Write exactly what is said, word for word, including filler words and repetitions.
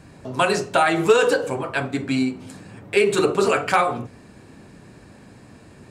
Money is diverted from an M T B into the personal account.